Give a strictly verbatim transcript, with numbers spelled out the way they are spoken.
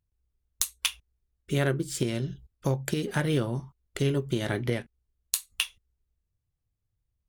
Pyerabicel pok ki aryo kelo pyeradek.